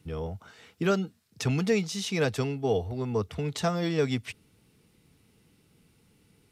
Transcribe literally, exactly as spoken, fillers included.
이런 전문적인 지식이나 정보 혹은 뭐 통찰력이